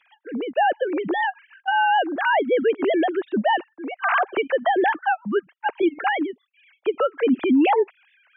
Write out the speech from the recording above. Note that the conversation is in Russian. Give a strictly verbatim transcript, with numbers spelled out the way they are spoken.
Ребята, меня сзади выделено государственный акт, это донатор, вот африканец и тот континент,